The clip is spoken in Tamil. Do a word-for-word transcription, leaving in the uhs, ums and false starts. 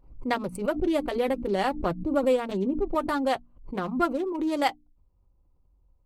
நம்ம சிவப்பிரியா கல்யாணத்துல பத்து வகையான இனிப்பு போட்டாங்க, நம்பவே முடியல.